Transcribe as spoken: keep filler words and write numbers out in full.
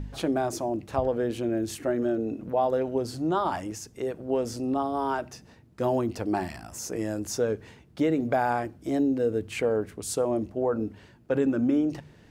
Watching Mass on television and streaming, while it was nice, it was not going to Mass. And so getting back into the church was so important. But in the meantime,